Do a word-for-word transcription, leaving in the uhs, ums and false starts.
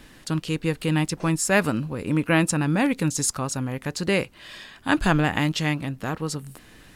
On K P F K ninety point seven, where immigrants and Americans discuss America Today. I'm Pamela Anchang, and that was a